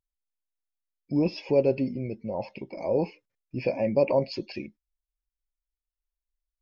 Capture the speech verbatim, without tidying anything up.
Urs forderte ihn mit Nachdruck auf, wie vereinbart anzutreten.